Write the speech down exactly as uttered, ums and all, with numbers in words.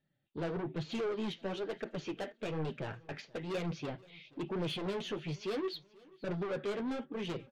L'agrupació disposa de capacitat tècnica, experiència i coneixements suficients per dur a terme el projecte.